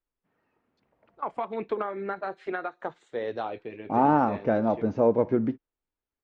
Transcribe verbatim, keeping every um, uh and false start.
No, fa conto una, una tazzina da caffè, dai, per, per Ah, ok, no, intenderci. pensavo proprio il bicchiere.